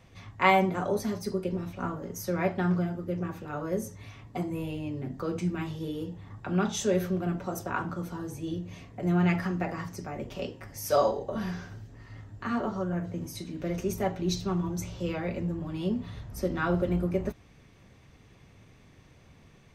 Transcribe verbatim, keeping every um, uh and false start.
And I also have to go get my flowers. So right now I'm gonna go get my flowers and then go do my hair. I'm not sure if I'm gonna pass by Uncle Fauzi, and then when I come back I have to buy the cake. So I have a whole lot of things to do, but at least I bleached my mom's hair in the morning. So now we're gonna go get the